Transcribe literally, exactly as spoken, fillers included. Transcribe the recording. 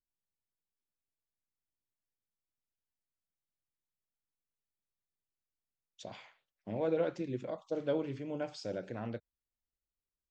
صح. هو دلوقتي اللي في اكتر دوري فيه منافسه، لكن عندك